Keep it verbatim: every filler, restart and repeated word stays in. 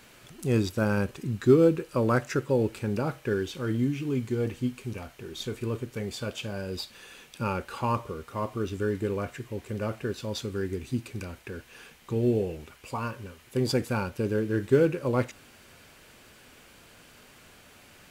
is that good electrical conductors are usually good heat conductors. So if you look at things such as uh, copper, copper is a very good electrical conductor. It's also a very good heat conductor. Gold, platinum, things like that. They're, they're, they're good electrical